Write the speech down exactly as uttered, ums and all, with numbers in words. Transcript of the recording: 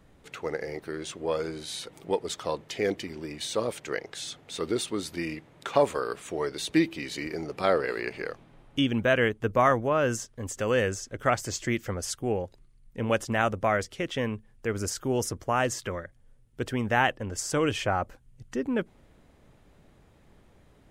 Twin Anchors was what was called Tanty Lee soft drinks. So this was the cover for the speakeasy in the bar area here. Even better, the bar was, and still is, across the street from a school. In what's now the bar's kitchen, there was a school supplies store. Between that and the soda shop, it didn't...